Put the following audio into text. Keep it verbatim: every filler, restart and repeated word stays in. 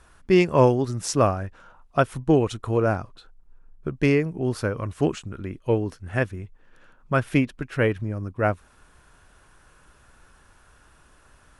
Being old and sly, I forbore to call out, but being also unfortunately old and heavy, my feet betrayed me on the gravel.